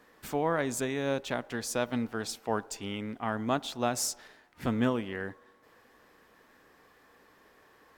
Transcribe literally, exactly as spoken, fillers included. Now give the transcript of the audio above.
four, Isaiah chapter seven, verse fourteen, are much less familiar.